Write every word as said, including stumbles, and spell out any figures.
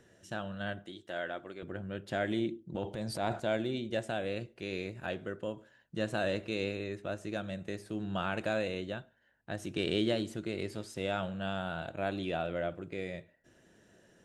sea un artista, ¿verdad? Porque, por ejemplo, Charlie, vos pensás Charlie y ya sabes que es Hyperpop, ya sabes que es básicamente su marca de ella, así que ella hizo que eso sea una realidad, ¿verdad? Porque